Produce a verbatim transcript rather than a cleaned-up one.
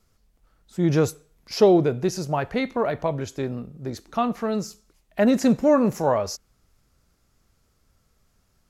So you just show that this is my paper, I published in this conference, and it's important for us.